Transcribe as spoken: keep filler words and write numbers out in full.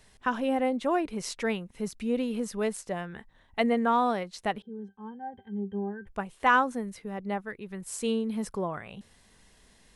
how he had enjoyed his strength, his beauty, his wisdom, and the knowledge that he was honored and adored by thousands who had never even seen his glory.